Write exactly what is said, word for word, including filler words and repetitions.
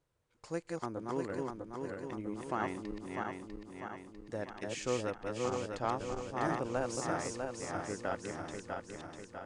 Click on the ruler and you will find that it shows up on the top and the left side of your document.